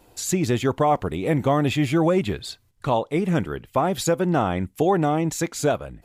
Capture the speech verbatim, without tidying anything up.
seizes your property, and garnishes your wages. Call eight hundred, five seven nine, four nine six seven.